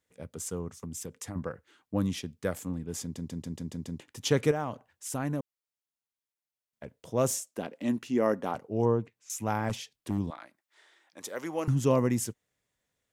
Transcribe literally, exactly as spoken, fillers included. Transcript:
episode from September, one you should definitely listen to. To check it out, sign up at plus.npr.org slash throughline. And to everyone who's already supported